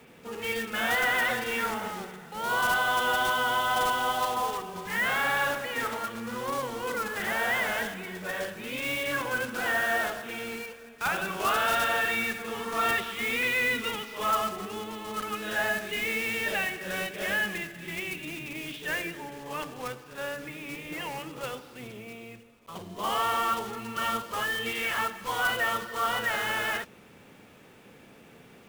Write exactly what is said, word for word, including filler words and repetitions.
اللهم صل أفضل صلاة